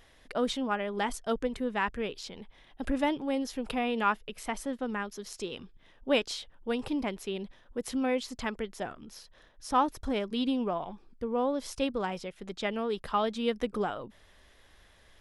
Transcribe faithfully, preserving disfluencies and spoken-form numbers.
ocean water less open to evaporation and prevent winds from carrying off excessive amounts of steam, which, when condensing, would submerge the temperate zones. Salts play a leading role, the role of stabilizer for the general ecology of the globe.